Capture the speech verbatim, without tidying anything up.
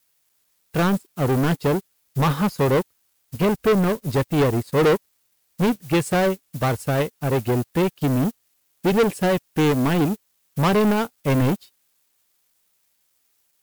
ᱴᱨᱟᱱᱥ ᱚᱨᱩᱱᱟᱪᱚᱞ ᱢᱟᱦᱟ ᱥᱚᱲᱚᱠ ᱜᱮᱞᱯᱮ ᱱᱚᱝ ᱡᱟᱹᱛᱤᱭᱟᱹᱨᱤ ᱥᱚᱲᱚᱠ ᱢᱤᱫ ᱜᱮᱥᱟᱭ ᱵᱟᱨᱥᱟᱭ ᱟᱨᱮᱜᱮᱞ ᱯᱮ ᱠᱤᱢᱤ ᱤᱨᱟᱹᱞ ᱥᱟᱭ ᱯᱮ ᱢᱟᱭᱤᱞ ᱢᱟᱨᱮᱱᱟᱜ ᱮᱱ ᱮᱭᱤᱪ